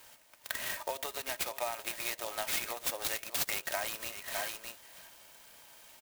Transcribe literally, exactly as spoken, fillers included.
Od dňa, čo Pán vyviedol našich otcov z egyptskej krajiny, krajiny